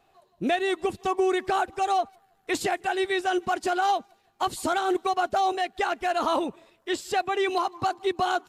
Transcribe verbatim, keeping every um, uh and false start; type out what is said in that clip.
मेरी गुफ्तगू रिकॉर्ड करो, इसे टेलीविजन पर चलाओ, अफसरान को बताओ मैं क्या कह रहा हूं। इससे बड़ी मोहब्बत की बात